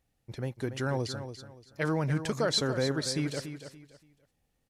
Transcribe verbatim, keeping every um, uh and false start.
to make good journalism. Everyone who took our survey received a